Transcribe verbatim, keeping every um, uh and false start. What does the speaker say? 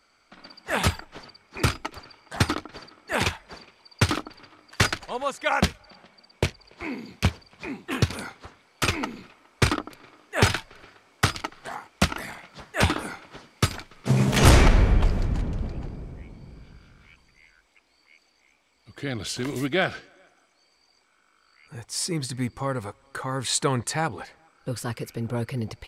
Almost got it. Okay, let's see what we got. That seems to be part of a carved stone tablet. Looks like it's been broken into pieces.